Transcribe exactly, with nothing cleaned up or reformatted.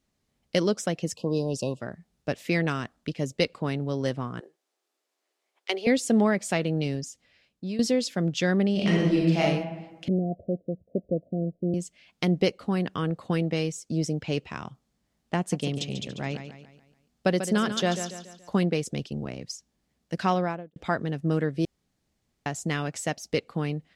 It looks like his career is over, but fear not, because Bitcoin will live on. And here's some more exciting news. Users from Germany and the U K can now purchase cryptocurrencies and Bitcoin on Coinbase using PayPal. That's a game changer, right? But it's not just Coinbase making waves. The Colorado Department of Motor Vehicles now accepts Bitcoin